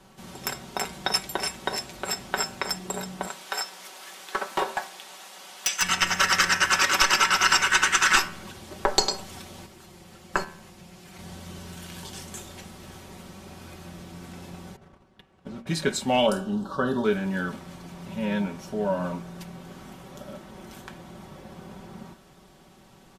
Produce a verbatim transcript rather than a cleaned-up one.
As the piece gets smaller, you can cradle it in your hand and forearm.